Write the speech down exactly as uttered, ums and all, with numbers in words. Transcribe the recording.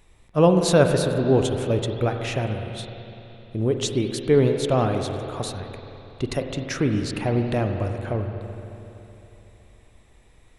Along the surface of the water floated black shadows, in which the experienced eyes of the Cossack detected trees carried down by the current.